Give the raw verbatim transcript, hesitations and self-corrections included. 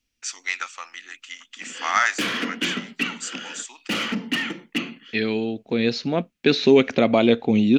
se alguém da família que, que faz, que você consulta? Eu conheço uma pessoa que trabalha com isso.